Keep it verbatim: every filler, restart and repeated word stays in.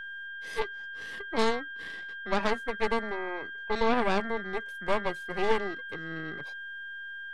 آه، باحس كده إنه كل واحد عنده الميكس ده، بس هي ال ال